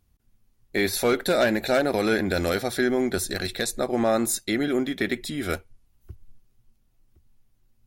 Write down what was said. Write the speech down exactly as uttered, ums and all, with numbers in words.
Es folgte eine kleine Rolle in der Neuverfilmung des Erich-Kästner-Romans "Emil und die Detektive".